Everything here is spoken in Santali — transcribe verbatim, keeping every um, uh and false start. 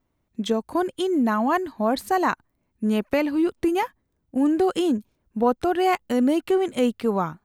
ᱡᱚᱠᱷᱚᱱ ᱤᱧ ᱱᱟᱣᱟᱱ ᱦᱚᱲ ᱥᱟᱞᱟᱜ ᱧᱮᱯᱮᱞ ᱦᱩᱭᱩᱜ ᱛᱤᱧᱟᱹ ᱩᱱᱫᱚ ᱤᱧ ᱵᱚᱛᱚᱨ ᱨᱮᱭᱟᱜ ᱟᱹᱱᱟᱹᱭᱠᱟᱹᱣᱤᱧ ᱟᱹᱭᱠᱟᱹᱣᱟ ᱾